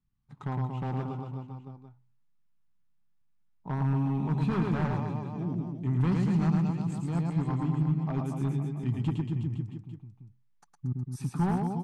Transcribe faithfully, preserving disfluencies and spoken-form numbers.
Komm, schade. Um, okay, da. Oh, in welchem Land gibt es mehr Pyramiden als in Ägypten? Mexiko,